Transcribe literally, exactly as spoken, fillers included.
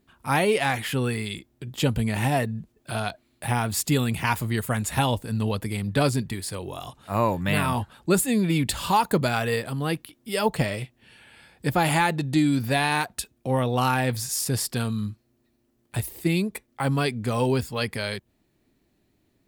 I actually, jumping ahead, uh, have stealing half of your friend's health in the what the game doesn't do so well. Oh, man. Now, listening to you talk about it, I'm like, yeah, okay. If I had to do that or a lives system, I think I might go with like a